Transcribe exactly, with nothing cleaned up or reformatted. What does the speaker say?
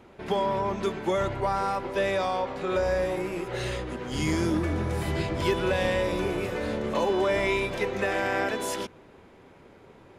Born to work while they all play, and you, you lay awake at night and